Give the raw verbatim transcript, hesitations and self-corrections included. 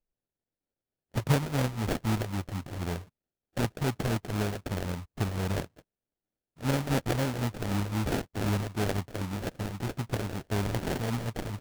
Depending on the speed of your computer, it could take a little time to load up. Remember, I don't want to use this for integrated pages just because it is so much